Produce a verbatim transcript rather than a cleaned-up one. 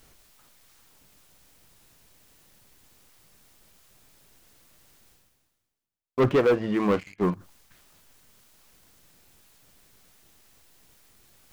Ok, vas-y, dis-moi, je suis chaud.